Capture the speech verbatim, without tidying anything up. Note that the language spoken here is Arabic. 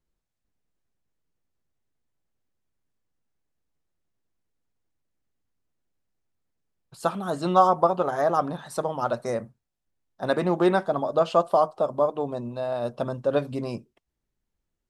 بس احنا عايزين نعرف برضه العيال عاملين حسابهم على كام. انا بيني وبينك انا ما اقدرش ادفع اكتر برضه من آه، تمن تلاف جنيه.